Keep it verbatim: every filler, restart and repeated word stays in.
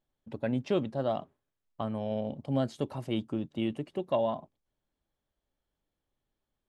とか、日曜日ただ、あの、友達とカフェ行くっていう時とかは、